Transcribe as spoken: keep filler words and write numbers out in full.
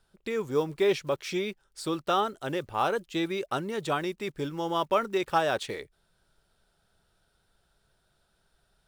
Detective Byomkesh બક્ષી, સુલતાન અને ભારત જેવી અન્ય જાણીતી ફિલ્મોમાં પણ દેખાયા છે.